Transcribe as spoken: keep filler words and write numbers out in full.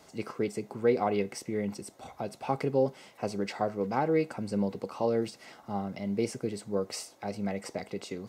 It creates a great audio experience. It's, it's pocketable, has a rechargeable battery, comes in multiple colors, um, and basically just works as you might expect it to.